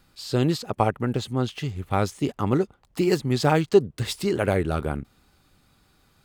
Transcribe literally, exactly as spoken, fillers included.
سٲنس اپارٹمنٹس منٛز چھ حفاظتی عملہٕ تیز مزاج تہٕ دستی لڑٲیہ لاگان۔